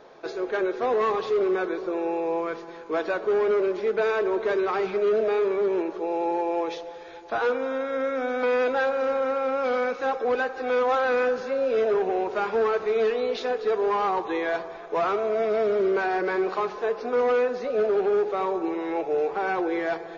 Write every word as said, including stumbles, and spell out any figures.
كالفراش المبثوث وتكون الجبال كالعهن المنفوش فأما من ثقلت موازينه فهو في عيشة راضية وأما من خفت موازينه فأمه هاوية